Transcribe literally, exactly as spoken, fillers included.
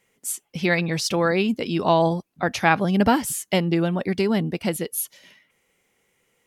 hearing your story that you all are traveling in a bus and doing what you're doing, because it's,